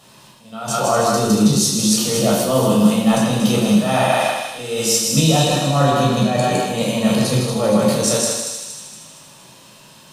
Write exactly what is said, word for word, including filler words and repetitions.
You know, that's what artists do. We just, we just carry that flow. And, and I think giving back is, me, I think I'm already giving back in, in a particular way because that's